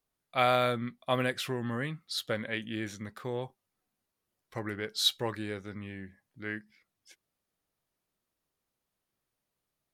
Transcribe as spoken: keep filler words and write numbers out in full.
Um, I'm an ex-Royal Marine, spent eight years in the Corps. Probably a bit sproggier than you, Luke.